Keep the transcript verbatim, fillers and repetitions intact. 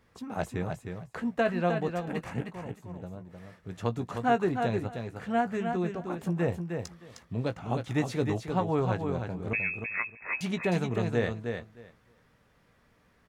하지 마세요. 마세요. 큰 딸이랑 뭐 특별히 다를 건 없습니다만, 저도 큰 아들 입장에서, 입장에서 큰 아들도 똑같은데, 똑같은데 뭔가 더 뭔가 기대치가, 기대치가 높아 보여가지고 약간 그런 식 입장에서는 그런데.